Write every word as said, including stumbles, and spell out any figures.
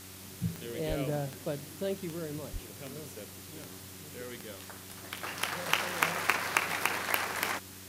There we and, go. Uh, but thank you very much. Come and sit. Yeah. There we go.